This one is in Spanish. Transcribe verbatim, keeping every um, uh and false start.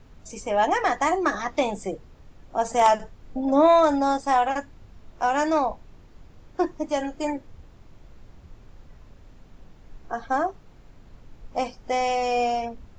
Si se van a matar, mátense. O sea, no, no, o sea, ahora, ahora no, ya no tiene, ajá, este,